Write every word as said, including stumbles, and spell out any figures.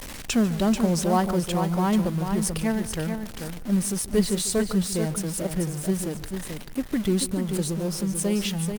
Turner Duncan was likely to remind them of his character and the suspicious circumstances of his visit. He produced no visible sensation.